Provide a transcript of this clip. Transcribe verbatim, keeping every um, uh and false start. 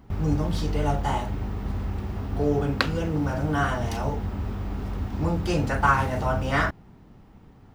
มึงต้องคิดได้แล้วแต่กูเป็นเพื่อนมึงมาตั้งนานแล้วมึงเก่งจะตายเนี่ยตอนเนี้ย